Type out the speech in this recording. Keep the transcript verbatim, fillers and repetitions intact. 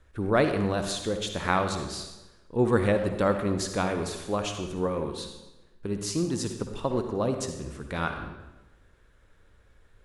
To right and left stretched the houses. Overhead, the darkening sky was flushed with rose, but it seemed as if the public lights had been forgotten.